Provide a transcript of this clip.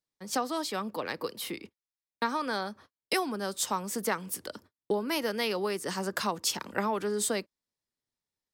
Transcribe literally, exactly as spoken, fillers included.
小时候喜欢滚来滚去，然后呢，因为我们的床是这样子的，我妹的那个位置它是靠墙，然后我就是睡